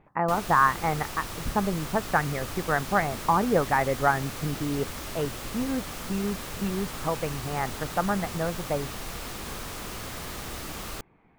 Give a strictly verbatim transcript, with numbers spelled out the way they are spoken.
I love that. And something you touched on here, super important. Audio guided runs can be a huge, huge, huge helping hand for someone that knows that they